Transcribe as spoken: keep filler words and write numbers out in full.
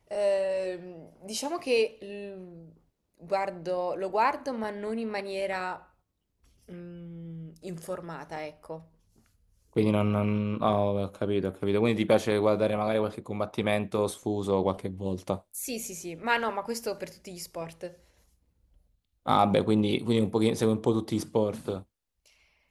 Ehm, diciamo che l- guardo, lo guardo, ma non in maniera mm, informata, ecco. Quindi non, non- oh, ho capito, ho capito. Quindi ti piace guardare magari qualche combattimento sfuso qualche volta. Sì, sì, sì, ma no, ma questo per tutti gli sport. Ah, beh, quindi, quindi un pochino, segui un po' tutti gli sport.